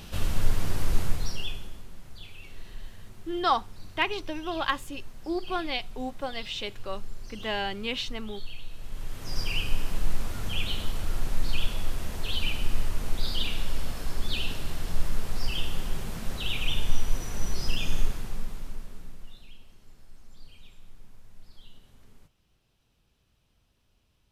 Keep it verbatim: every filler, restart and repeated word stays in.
No, takže to by bolo asi úplne, úplne všetko k dnešnému